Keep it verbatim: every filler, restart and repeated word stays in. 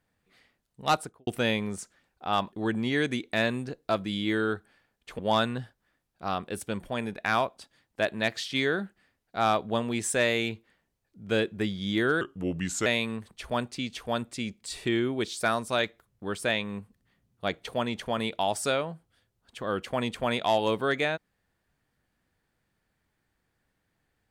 Lots of cool things. Um, we're near the end of the year one. Um, it's been pointed out that next year, uh, when we say the the year, we'll be saying twenty twenty-two, which sounds like we're saying like twenty twenty also, or twenty twenty all over again.